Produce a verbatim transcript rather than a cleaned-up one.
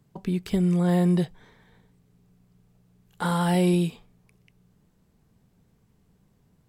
you can lend. I